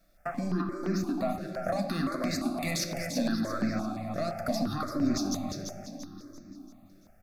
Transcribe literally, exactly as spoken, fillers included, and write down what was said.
muistuta rakentavasti keskustelemaan ja ratkaisun hakuisuudesta.